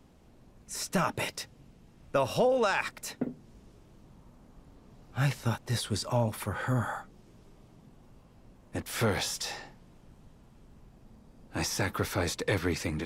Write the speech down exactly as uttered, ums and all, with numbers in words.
Stop it. The whole act. I thought this was all for her. At first, I sacrificed everything to